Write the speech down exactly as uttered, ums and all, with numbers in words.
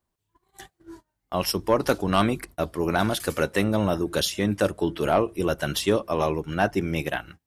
El suport econòmic a programes que pretenguen l'educació intercultural i l'atenció a l'alumnat immigrant.